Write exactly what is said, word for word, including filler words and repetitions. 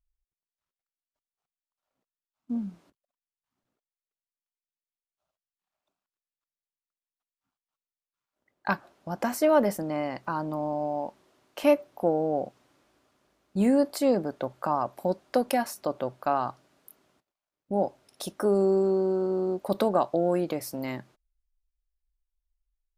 うん。あ、私はですね、あの、結構 YouTube とか、ポッドキャストとかを聞くことが多いですね。